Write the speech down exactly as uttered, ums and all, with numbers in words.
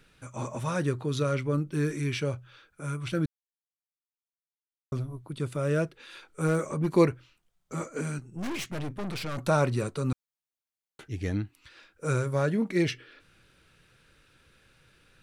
A, a vágyakozásban, és a, most nem a kutyafáját, amikor nem ismerjük pontosan a tárgyát, annak igen. vágyunk, és